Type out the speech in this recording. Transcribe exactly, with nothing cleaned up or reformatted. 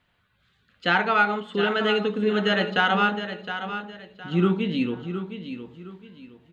चार का भाग हम सोलह में देंगे तो कितनी बच जा रहा है, चार बार, चार बार जीरो की जीरो, जीरो की जीरो, जीरो की जीरो।